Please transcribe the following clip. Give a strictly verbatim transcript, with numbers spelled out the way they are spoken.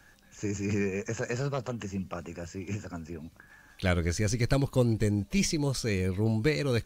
Sí, sí, esa, esa es bastante simpática, sí, esa canción. Claro que sí, así que estamos contentísimos, eh, rumbero, de